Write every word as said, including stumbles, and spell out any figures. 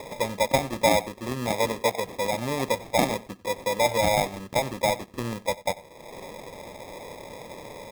enda kandidaadid linnavolikogusse ja muudesse ametitesse lähiajal ning kandidaadid kinnitatakse.